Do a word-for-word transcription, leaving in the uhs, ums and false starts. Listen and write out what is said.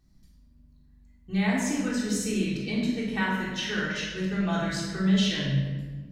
Nancy was received into the Catholic Church with her mother's permission.